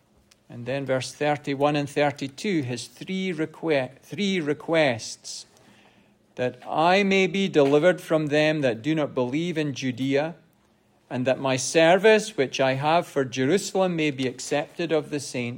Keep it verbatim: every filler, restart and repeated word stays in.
And then verse thirty-one and thirty-two, his three, request, three requests. That I may be delivered from them that do not believe in Judea, and that my service which I have for Jerusalem may be accepted of the saints.